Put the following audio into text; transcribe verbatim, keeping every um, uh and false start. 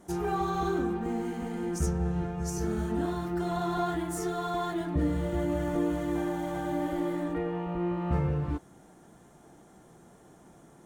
Promise, Son of God and Son of Man.